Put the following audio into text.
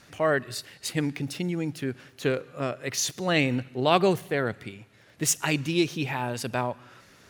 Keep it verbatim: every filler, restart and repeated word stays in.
part is, is him continuing to, to uh, explain logotherapy, this idea he has about